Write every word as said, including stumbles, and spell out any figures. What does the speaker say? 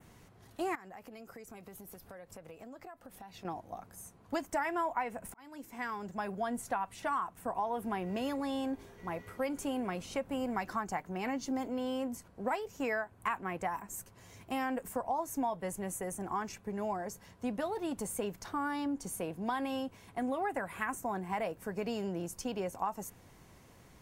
And I can increase my business's productivity. And look at how professional it looks. With Dymo, I've finally found my one-stop shop for all of my mailing, my printing, my shipping, my contact management needs right here at my desk. And for all small businesses and entrepreneurs, the ability to save time, to save money, and lower their hassle and headache for getting these tedious office